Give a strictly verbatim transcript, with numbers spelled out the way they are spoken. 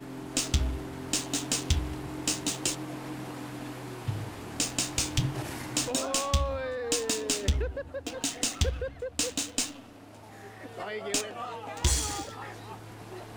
Ôi. Thôi kìa.